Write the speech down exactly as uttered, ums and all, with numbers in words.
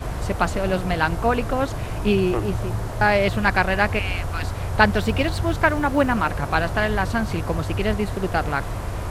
ese paseo de los melancólicos y, y sí, es una carrera que, pues, tanto si quieres buscar una buena marca para estar en la Sunsil como si quieres disfrutarla